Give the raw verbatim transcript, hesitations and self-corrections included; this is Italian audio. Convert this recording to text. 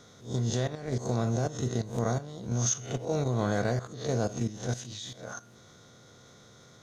In genere i comandanti temporanei non sottopongono le reclute ad attività fisica.